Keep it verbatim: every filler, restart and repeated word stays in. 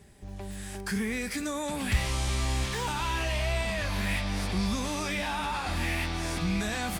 Крикнув алілуя, не